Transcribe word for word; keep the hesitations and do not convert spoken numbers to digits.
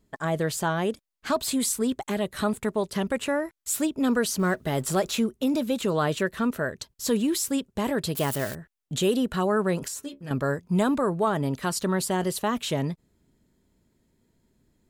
either side helps you sleep at a comfortable temperature. Sleep Number Smart Beds let you individualize your comfort so you sleep better together. J D Power ranks Sleep Number number one in customer satisfaction